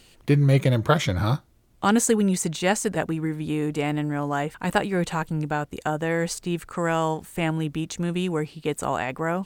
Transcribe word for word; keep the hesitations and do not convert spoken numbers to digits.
Didn't make an impression, huh? Honestly, when you suggested that we review Dan in Real Life, I thought you were talking about the other Steve Carell family beach movie where he gets all aggro.